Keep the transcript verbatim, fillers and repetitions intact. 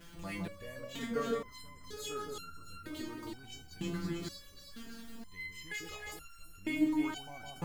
Plain damage to go. Concerns over vehicular collisions and injuries. Dave Shishkoff, Canadian correspondent.